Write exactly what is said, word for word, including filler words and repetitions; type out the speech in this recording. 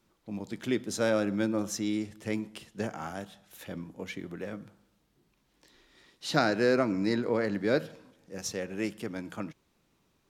og måtte klippe seg i armen og si, tenk, det er femårsjubileum. Kjære Ragnhild og Elbjørg, jeg ser dere ikke, men kanskje